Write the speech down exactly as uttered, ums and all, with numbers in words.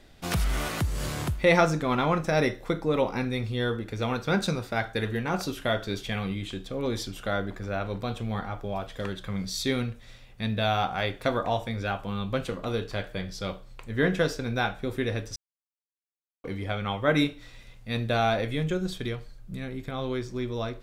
Hey, how's it going? I wanted to add a quick little ending here because I wanted to mention the fact that if you're not subscribed to this channel, you should totally subscribe because I have a bunch of more Apple Watch coverage coming soon. And uh, I cover all things Apple and a bunch of other tech things. So if you're interested in that, feel free to hit the subscribe if you haven't already. And uh, if you enjoyed this video, you know, you can always leave a like.